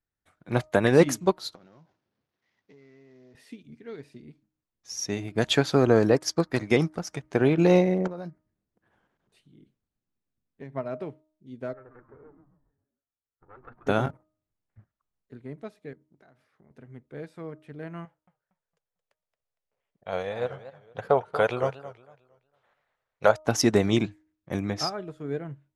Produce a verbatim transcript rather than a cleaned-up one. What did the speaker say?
¿No está en el Sí, Xbox o no? eh, sí, creo que sí. Sí, cacho eso de lo del Xbox, el Game Pass, que es terrible, bacán. Sí, es barato y da Está. el Game Pass que da como tres mil pesos chilenos. A ver, deja buscarlo. No, está a siete mil el mes. Ah, y lo subieron.